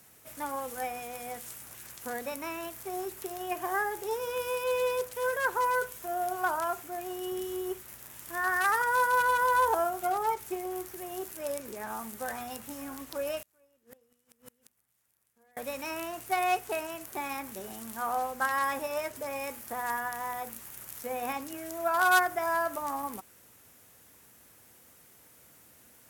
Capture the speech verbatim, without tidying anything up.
no less. For the next day she held it to the heart full of grief. Although too sweet, William granted him quick relief. For the next day came standing all by his bedside, saying, you are the woman